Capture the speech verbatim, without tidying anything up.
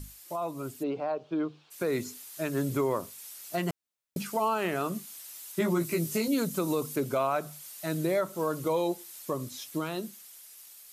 problems they had to face and endure. And in triumph, he would continue to look to God and therefore go from strength